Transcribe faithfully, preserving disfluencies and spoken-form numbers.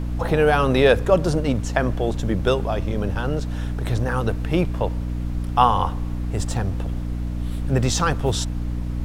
Looking around the earth, God doesn't need temples to be built by human hands, because now the people are his temple. And the disciples